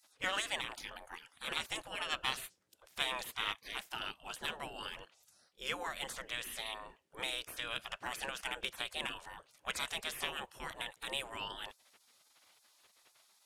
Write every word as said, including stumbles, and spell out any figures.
you're leaving on common ground. And I think one of the best things that I thought was, number one, you were introducing me to the person who's going to be taking over, which I think is so important in any role. And